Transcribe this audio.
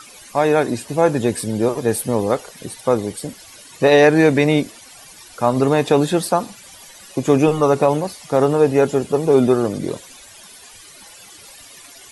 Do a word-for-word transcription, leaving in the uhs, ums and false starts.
Hayır hayır istifa edeceksin diyor resmi olarak. İstifa edeceksin. Ve eğer diyor beni kandırmaya çalışırsan bu çocuğun da da kalmaz. Karını ve diğer çocuklarını da öldürürüm diyor.